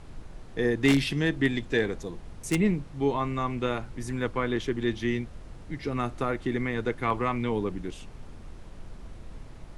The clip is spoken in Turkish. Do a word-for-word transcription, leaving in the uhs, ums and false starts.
e, değişimi birlikte yaratalım. Senin bu anlamda bizimle paylaşabileceğin üç anahtar kelime ya da kavram ne olabilir?